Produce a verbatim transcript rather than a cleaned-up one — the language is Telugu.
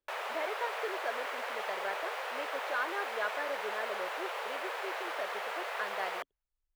దరఖాస్తును సమర్పించిన తర్వాత మీకు చాలా వ్యాపార దినాలలోపు రిజిస్ట్రేషన్ సర్టిఫికెట్ అందాలి.